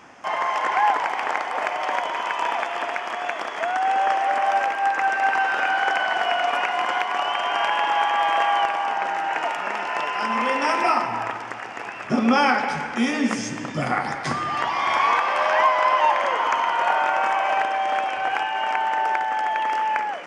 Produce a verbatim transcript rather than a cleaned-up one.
And remember, the Mac is back.